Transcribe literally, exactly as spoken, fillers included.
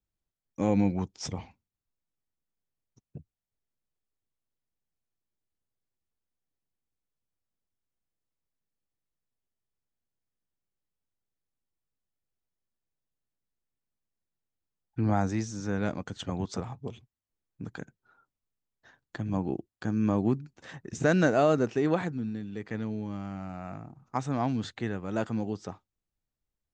اه موجود صراحة. فيلم عزيز لا ما كانش موجود صراحة والله. ده كان كان موجود كان موجود. استنى اه ده تلاقيه واحد من اللي كانوا آه، حصل معاهم مشكلة بقى. لا كان موجود صح.